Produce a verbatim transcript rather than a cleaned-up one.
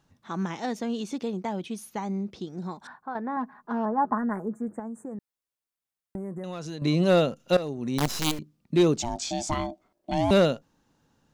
好，买二送一，一次给你带回去三瓶哈。好，那呃要打哪一支专线？电话是零二二五零七六九七三零二